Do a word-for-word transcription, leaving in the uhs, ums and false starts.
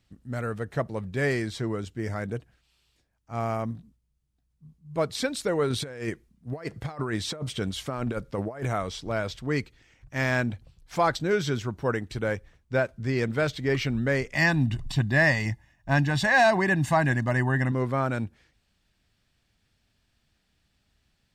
matter of a couple of days who was behind it. Um, but since there was a white powdery substance found at the White House last week, and Fox News is reporting today that the investigation may end today and just say, yeah, we didn't find anybody, we're going to move on. And